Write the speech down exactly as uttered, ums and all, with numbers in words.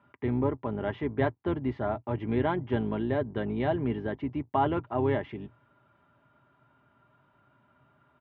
सप्टेंबर पंदराशे ब्यात्तर दिसा अजमेरांत जल्मल्ल्या दनियाल मिर्झाची ती पालक आवय आशिल्ली.